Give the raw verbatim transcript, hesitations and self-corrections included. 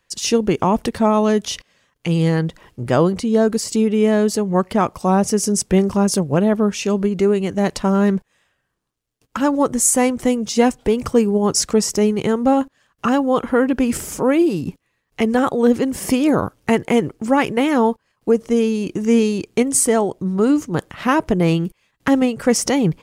She'll be off to college and going to yoga studios and workout classes and spin classes or whatever she'll be doing at that time. I want the same thing Jeff Binkley wants Christine Imba. I want her to be free and not live in fear. And and right now, with the the incel movement happening, I mean, Christine,